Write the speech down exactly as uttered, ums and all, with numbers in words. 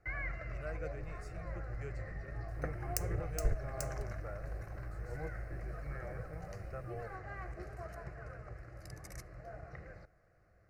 이 나이가 되니 생도 구겨지는데 그러면 괜찮고 볼까요? 너무 일단 뭐